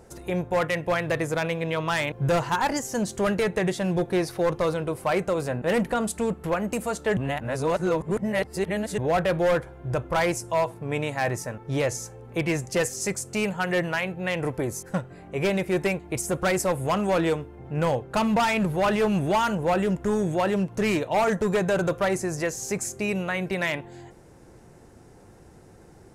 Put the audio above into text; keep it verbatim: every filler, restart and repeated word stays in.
Important point that is running in your mind, the Harrison's twentieth edition book is four thousand to five thousand. When it comes to twenty-first edition, what about the price of Mini Harrison? Yes, it is just one thousand six hundred ninety-nine rupees. Again, if you think it's the price of one volume, no. Combined volume one, volume two, volume three, all together the price is just one thousand six hundred ninety-nine.